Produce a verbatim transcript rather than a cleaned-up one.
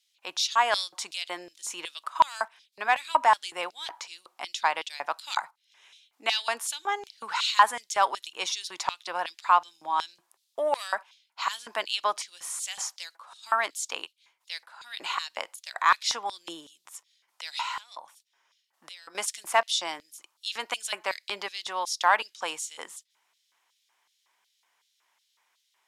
a child to get in the seat of a car, no matter how badly they want to, and try to drive a car. Now, when someone who hasn't dealt with the issues we talked about in problem one, or hasn't been able to assess their current state, their current habits, their actual needs, their health, their misconceptions, even things like their individual starting places,